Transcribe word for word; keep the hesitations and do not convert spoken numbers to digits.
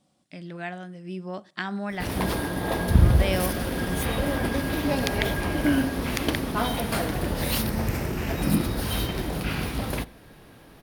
el lugar donde vivo. Amo la gente que me rodeo. Vamos a